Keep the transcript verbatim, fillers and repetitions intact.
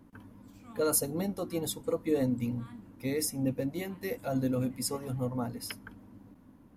Cada segmento tiene su propio ending, que es independiente al de los episodios normales.